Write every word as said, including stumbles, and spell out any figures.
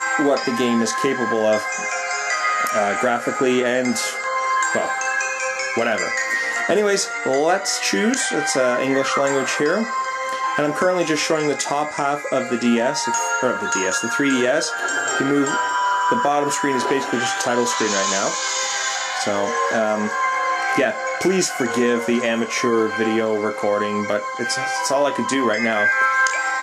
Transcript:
what the game is capable of uh, graphically and, well, whatever. Anyways, let's choose. It's uh, English language here. And I'm currently just showing the top half of the D S, or the D S, the three D S. If you move, the bottom screen is basically just a title screen right now. So, um, yeah, please forgive the amateur video recording, but it's, it's all I could do right now.